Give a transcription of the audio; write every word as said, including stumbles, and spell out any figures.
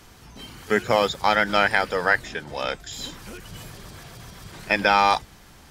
because I don't know how direction works. And uh,